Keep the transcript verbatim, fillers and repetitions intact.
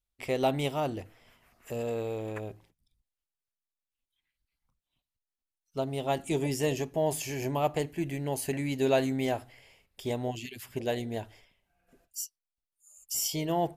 que l'amiral euh, l'amiral Hiruzen, je pense, je, je me rappelle plus du nom, celui de la lumière qui a mangé le fruit de la lumière. S- Sinon,